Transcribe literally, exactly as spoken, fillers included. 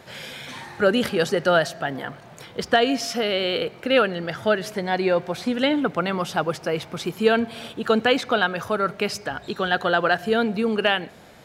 prodigios de toda España. Estáis, eh, creo, en el mejor escenario posible, lo ponemos a vuestra disposición y contáis con la mejor orquesta y con la colaboración de un gran